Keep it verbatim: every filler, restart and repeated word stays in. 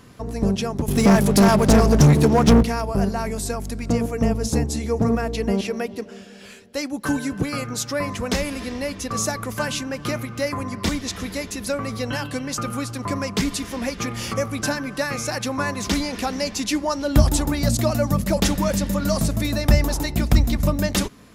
Something or jump off the Eiffel Tower, tell the truth and watch them cower. Allow yourself to be different, ever censor your imagination, make them. They will call you weird and strange when alienated. A sacrifice you make every day when you breathe as creatives. Only an alchemist of wisdom can make beauty from hatred. Every time you die inside, your mind is reincarnated. You won the lottery, a scholar of culture, words and philosophy. They may mistake your thinking for mental